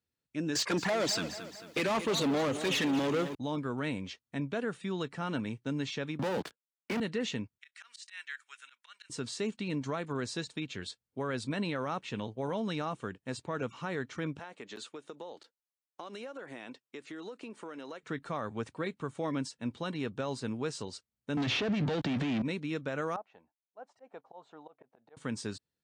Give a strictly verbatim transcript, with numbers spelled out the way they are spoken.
In this comparison, it offers a more efficient motor, longer range, and better fuel economy than the Chevy Bolt. In addition, it comes standard with an abundance of safety and driver assist features, whereas many are optional or only offered as part of higher trim packages with the Bolt. On the other hand, if you're looking for an electric car with great performance and plenty of bells and whistles, then the Chevy Bolt E V may be a better option. Let's take a closer look at the differences